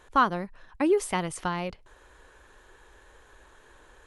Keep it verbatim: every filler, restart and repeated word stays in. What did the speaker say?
Father, are you satisfied?